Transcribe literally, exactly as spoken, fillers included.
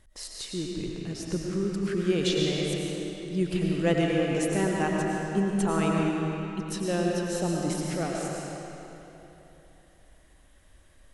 Stupid as the brute creation is, you can readily understand that, in time, it learned some distrust.